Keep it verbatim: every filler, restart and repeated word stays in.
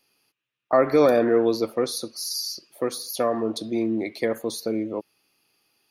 Argelander was the first first astronomer to begin a careful study of the